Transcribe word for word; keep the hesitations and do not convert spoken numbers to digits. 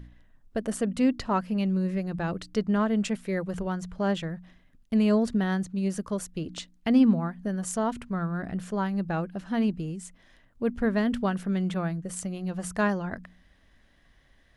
But the subdued talking and moving about did not interfere with one's pleasure in the old man's musical speech any more than the soft murmur and flying about of honeybees would prevent one from enjoying the singing of a skylark.